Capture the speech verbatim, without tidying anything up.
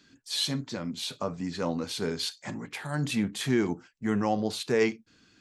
symptoms of these illnesses and returns you to your normal state,